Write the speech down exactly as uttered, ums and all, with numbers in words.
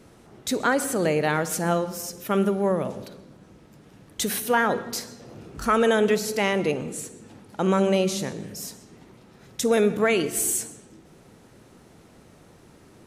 to isolate ourselves from the world, to flout common understandings among nations, to embrace